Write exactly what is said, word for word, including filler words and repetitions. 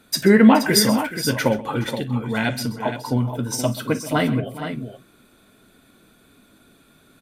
Spirit of Microsoft, the troll posted and grabbed some popcorn for the subsequent flame war.